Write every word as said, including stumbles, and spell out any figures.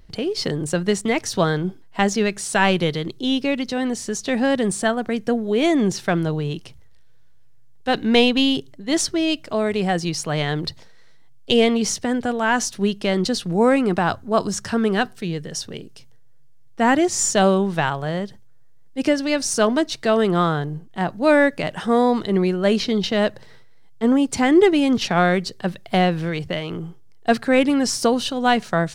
Expectations of this next one has you excited and eager to join the sisterhood and celebrate the wins from the week. But maybe this week already has you slammed, and you spent the last weekend just worrying about what was coming up for you this week. That is so valid, because we have so much going on at work, at home, in relationship, and we tend to be in charge of everything, of creating the social life for our